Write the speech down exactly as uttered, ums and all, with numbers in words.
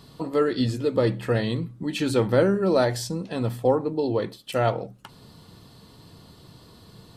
very easily by train, which is a very relaxing and affordable way to travel.